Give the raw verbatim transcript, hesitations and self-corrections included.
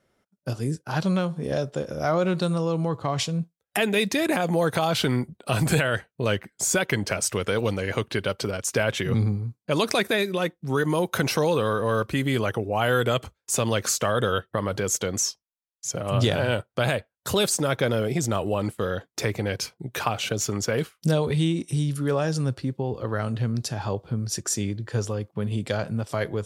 At least, I don't know. Yeah, the, I would have done a little more caution. And they did have more caution on their like second test with it when they hooked it up to that statue. Mm-hmm. It looked like they like remote controlled or, or a P V like wired up some like starter from a distance. So yeah, eh. But hey, Cliff's not gonna. He's not one for taking it cautious and safe. No, he he relies on the people around him to help him succeed. Because like when he got in the fight with